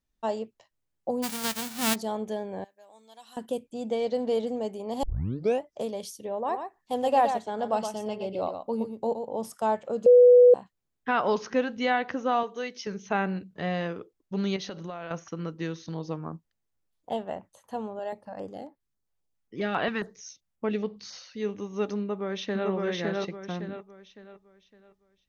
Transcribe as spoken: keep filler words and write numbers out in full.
sahip oyuncuların harcandığını ve onlara hak ettiği değerin verilmediğini hem de eleştiriyorlar hem de gerçekten de başlarına geliyor. O, o Oscar ödülü. Ha, Oscar'ı diğer kız aldığı için sen e, bunu yaşadılar aslında diyorsun o zaman. Evet, tam olarak öyle. Ya evet, Hollywood yıldızlarında böyle şeyler oluyor gerçekten. Böyle şeyler, böyle şeyler, böyle şeyler, böyle şeyler.